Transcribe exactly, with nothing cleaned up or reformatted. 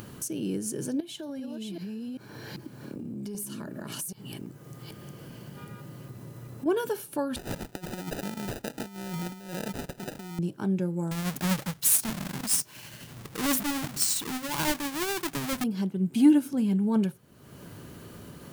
is initially disheartening. One of the first in the underworld and upstairs was that while the world of the living had been beautifully and wonderful,